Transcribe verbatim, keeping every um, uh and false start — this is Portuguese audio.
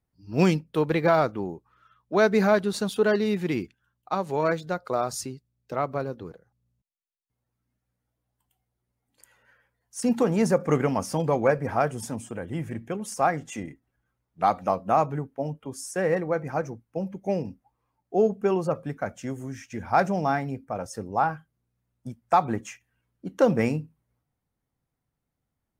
Muito obrigado. Web Rádio Censura Livre, a voz da classe trabalhadora. Sintonize a programação da Web Rádio Censura Livre pelo site w w w ponto c l web radio ponto com ou pelos aplicativos de rádio online para celular e tablet, e também